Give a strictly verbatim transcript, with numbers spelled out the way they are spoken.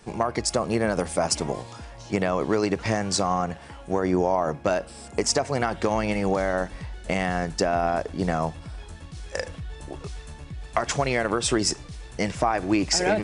Markets don't need another festival. You know, it really depends on where you are, but it's definitely not going anywhere. And, uh, you know, our twenty year anniversary is in five weeks.